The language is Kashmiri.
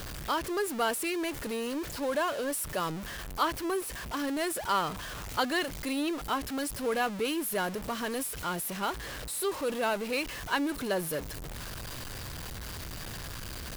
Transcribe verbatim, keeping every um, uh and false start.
اَتھ منٛز باسے مےٚ کریٖم تھوڑا ٲس کَم اَتھ منٛز اہن حظ آ اگر کریٖم اَتھ منٛز تھوڑا بیٚیہِ زیادٕ پَہنَس آسہِ ہا سُہ ہُرراوہے اَمیُک لذت۔